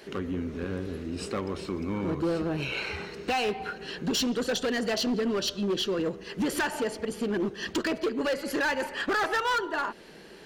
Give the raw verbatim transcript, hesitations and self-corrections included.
Pagimdė, jis tavo sūnus. O dievai. Taip, du šimtus aštuoniasdešimt dienų aš jį nešiojau. Visas jas prisimenu. Tu kaip tik buvai susiradęs Rozamundą!